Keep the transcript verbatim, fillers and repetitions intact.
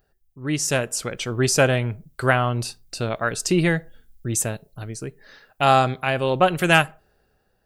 reset switch, or resetting ground to R S T here. Reset, obviously. Um, I have a little button for that.